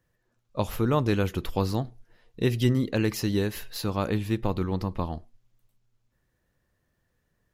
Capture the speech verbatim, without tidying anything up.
Orphelin dès l'âge de trois ans, Evgueni Alexeïev sera élevé par de lointains parents.